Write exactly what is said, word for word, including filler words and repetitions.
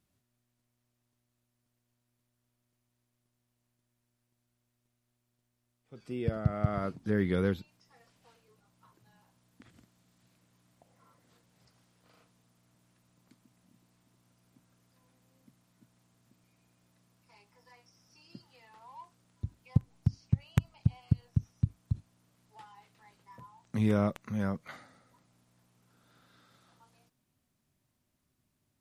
Put the, uh, there you go, there's... Yeah, yeah.